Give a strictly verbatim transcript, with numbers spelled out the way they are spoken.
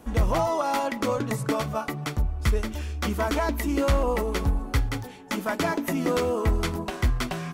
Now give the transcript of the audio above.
The whole world go discover. Say, if I got you, if I got you.